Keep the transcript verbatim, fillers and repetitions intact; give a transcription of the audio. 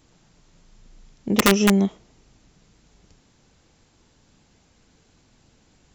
дружина